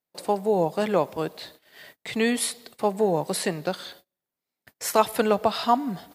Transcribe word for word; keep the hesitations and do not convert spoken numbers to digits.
for våre lovbrudd, knust for våre synder. Straffen lå på ham